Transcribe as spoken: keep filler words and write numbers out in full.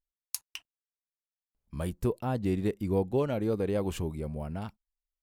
Maitũ anjĩrire igongona rĩothe rĩa gũcũgia mwana